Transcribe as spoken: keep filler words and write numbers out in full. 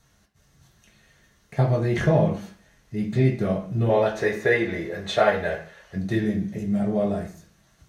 Cafodd ei chorff ei gludo nôl at ei theulu yn Tsieina yn dilyn ei marwolaeth.